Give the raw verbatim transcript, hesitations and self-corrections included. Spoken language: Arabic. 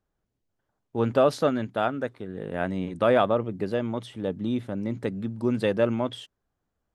وانت اصلا انت عندك ال- يعني ضيع ضربة جزاء الماتش اللي قبليه، فان انت تجيب جون زي ده الماتش